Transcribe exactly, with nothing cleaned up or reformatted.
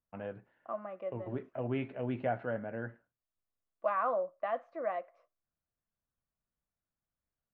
wanted Oh my a goodness. week, a week, a week after I met her. Wow, that's direct.